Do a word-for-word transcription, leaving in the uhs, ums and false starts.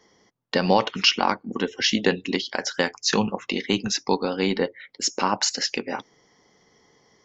Der Mordanschlag wurde verschiedentlich als Reaktion auf die Regensburger Rede des Papstes gewertet.